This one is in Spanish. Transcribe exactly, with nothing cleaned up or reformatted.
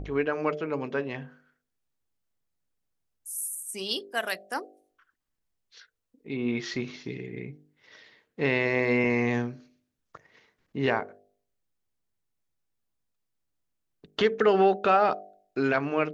Que hubieran muerto en la montaña. Sí, correcto. Y sí, sí. Eh, ya. ¿Qué provoca la muerte